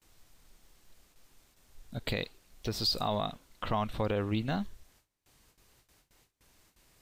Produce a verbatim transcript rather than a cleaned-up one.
Okay, this is our crown for the arena.